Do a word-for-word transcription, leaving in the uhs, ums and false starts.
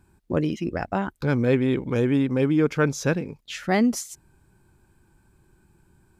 What do you think about that? Yeah, maybe, maybe, maybe you're trend setting. Trends.